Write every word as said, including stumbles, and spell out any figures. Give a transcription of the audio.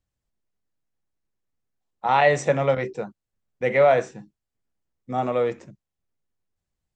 Ah, ese no lo he visto. ¿De qué va ese? No, no lo he visto.